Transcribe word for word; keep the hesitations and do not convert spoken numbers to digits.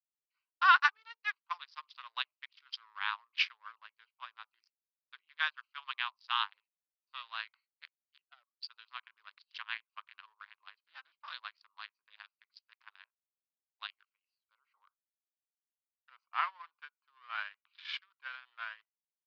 Uh, I mean, there's probably some sort of light fixtures around, sure. Like, there's probably not these. You guys are filming outside, so like, um, so there's not gonna be like giant fucking overhead lights. But yeah, there's probably like some lights that they have fixed that kind of light your faces better, sure. Because I wanted to like shoot that and like